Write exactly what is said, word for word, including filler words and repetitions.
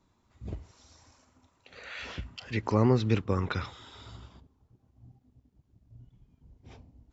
реклама сбербанка